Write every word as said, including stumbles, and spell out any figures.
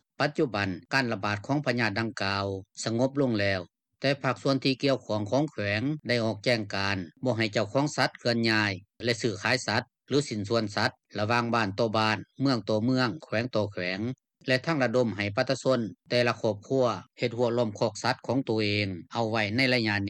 ปัจจุบันการระบาดของพยาธิดังกล่าวสงบลงแล้วแต่ภาคส่วนที่เกี่ยวข้องของแขวงได้ออกแจ้งการบ่ให้เจ้าของสัตว์เคลื่อนย้ายและซื้อขายสัตว์หรือสินส่วนสัตว์ระหว่างบ้านต่อบ้านเมืองต่อเมืองแขวงต่อแขวงและทั้งระดมให้ประชาชนแต่ละครอบครัวเฮ็ดหัวล้อมคอกสัตว์ของตัวเองเอาไว้ในระยะ